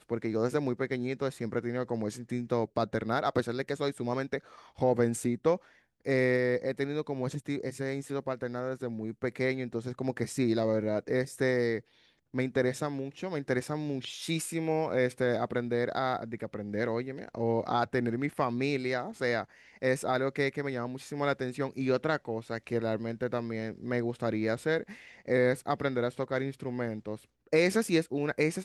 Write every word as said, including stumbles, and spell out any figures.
porque yo desde muy pequeñito siempre he tenido como ese instinto paternal, a pesar de que soy sumamente jovencito. Eh, he tenido como ese, esti- ese instinto paternal desde muy pequeño, entonces como que sí, la verdad, este, me interesa mucho, me interesa muchísimo, este, aprender a, de que aprender, óyeme, o a tener mi familia, o sea, es algo que, que me llama muchísimo la atención. Y otra cosa que realmente también me gustaría hacer es aprender a tocar instrumentos. Esa sí es una, esa